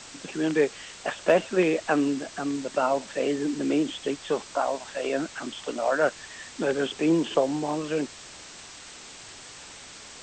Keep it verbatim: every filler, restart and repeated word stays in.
the community, especially in, in the Ballafay, the main streets of Ballafay and, and Stranraer. Now, there's been some monitoring